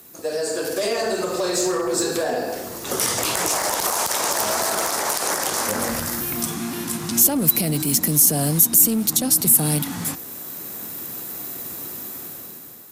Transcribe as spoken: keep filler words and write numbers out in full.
that has been banned in the place where it was invented. Some of Kennedy's concerns seemed justified.